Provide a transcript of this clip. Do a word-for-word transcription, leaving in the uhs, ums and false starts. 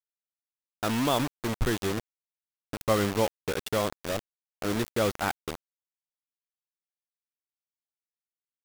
a mum in prison throwing rocks at a chancellor. I mean, this girl's acting.